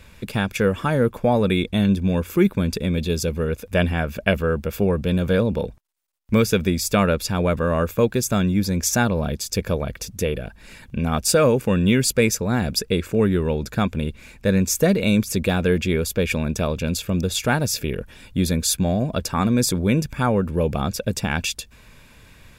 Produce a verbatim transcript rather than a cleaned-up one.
capture higher quality and more frequent images of Earth than have ever before been available. Most of these startups, however, are focused on using satellites to collect data. Not so for Near Space Labs, a four-year-old company that instead aims to gather geospatial intelligence from the stratosphere using small, autonomous, wind-powered robots attached